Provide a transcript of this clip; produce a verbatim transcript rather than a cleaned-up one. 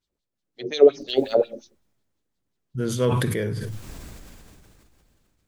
مئتين وواحد وتسعين ألف. بالظبط كده.